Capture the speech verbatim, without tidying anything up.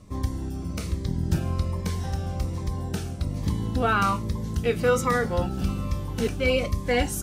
Wow, it feels horrible. They, this